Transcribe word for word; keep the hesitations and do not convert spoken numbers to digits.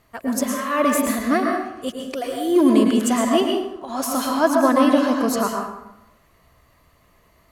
उजाड स्थानमा एक्लै हुने विचारले असहज बनाइरहेको छ।